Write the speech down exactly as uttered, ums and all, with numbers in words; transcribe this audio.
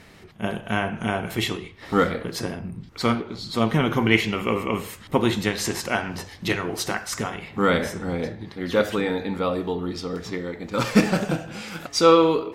Uh, um, um, officially, right? But, um, so, so I'm kind of a combination of, of, of population geneticist and general stats guy. Right, so, right. You're definitely an invaluable resource here, I can tell. So,